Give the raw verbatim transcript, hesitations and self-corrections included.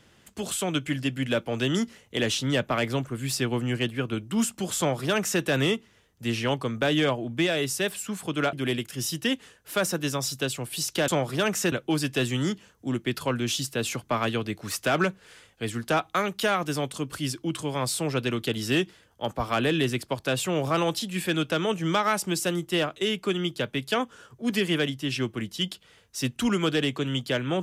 pour cent depuis le début de la pandémie. Et la chimie a par exemple vu ses revenus réduire de douze pour cent rien que cette année. Des géants comme Bayer ou B A S F souffrent de, la, de l'électricité face à des incitations fiscales sans rien que celles aux États-Unis, où le pétrole de schiste assure par ailleurs des coûts stables. Résultat, un quart des entreprises outre-Rhin songent à délocaliser. En parallèle, les exportations ont ralenti du fait notamment du marasme sanitaire et économique à Pékin ou des rivalités géopolitiques. C'est tout le modèle économique allemand